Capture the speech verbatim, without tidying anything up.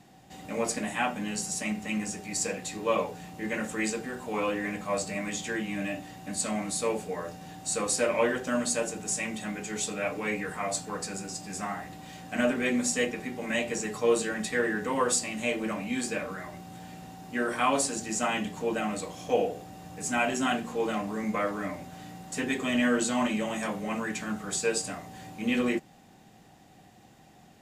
And what's going to happen is the same thing as if you set it too low. You're going to freeze up your coil, you're going to cause damage to your unit, and so on and so forth. So set all your thermostats at the same temperature so that way your house works as it's designed. Another big mistake that people make is they close their interior doors saying, hey, we don't use that room. Your house is designed to cool down as a whole. It's not designed to cool down room by room. Typically in Arizona you only have one return per system. You need to leave